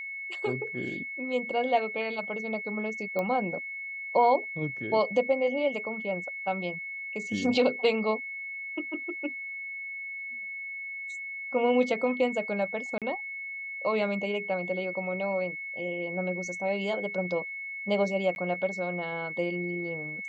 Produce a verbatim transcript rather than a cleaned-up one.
okey, mientras le hago creer a la persona que me lo estoy tomando. O, okey, o depende del nivel de confianza también, que si sí, yo tengo como mucha confianza con la persona, obviamente directamente le digo como no, ven, eh, no me gusta esta bebida, de pronto negociaría con la persona del,